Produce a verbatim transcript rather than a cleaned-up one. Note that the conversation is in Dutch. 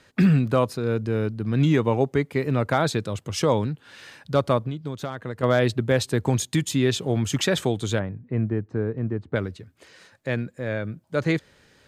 dat uh, de, de manier waarop ik in elkaar zit als persoon, dat dat niet noodzakelijkerwijs de beste constitutie is om succesvol te zijn in dit, uh, in dit spelletje. En uh, dat heeft